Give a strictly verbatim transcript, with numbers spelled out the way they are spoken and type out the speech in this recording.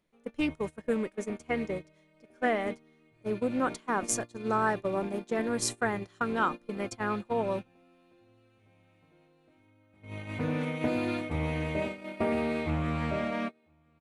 The people for whom it was intended declared they would not have such a libel on their generous friend hung up in their town hall.